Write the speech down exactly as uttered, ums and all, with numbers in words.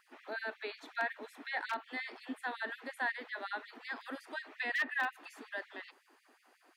Page पर उस पे आपने इन सवालों के सारे जवाब लिखने हैं और उसको एक पैराग्राफ की सूरत में लिखना।